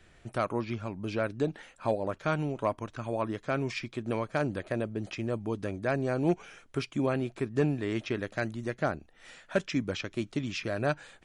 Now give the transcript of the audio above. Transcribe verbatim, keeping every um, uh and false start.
تا ڕۆژی هەڵبژاردن هەواڵەکان و راپۆرتە هەواڵیەکان و شیکردنەوەکان دەکەنە بنچینە بۆ دەنگدانیان و پشتیوانیکردن لە یەکێ لە کاندیدەکان. هەرچی بەشەکەی تریشیانە